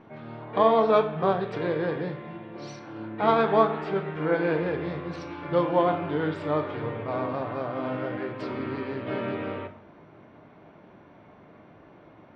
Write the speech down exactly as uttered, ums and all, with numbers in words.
All of my days I want to praise the wonders of your mighty